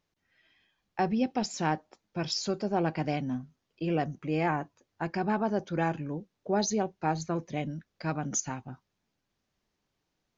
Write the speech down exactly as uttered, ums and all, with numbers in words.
Havia passat per sota de la cadena, i l'empleat acabava d'aturar-lo quasi al pas del tren que avançava.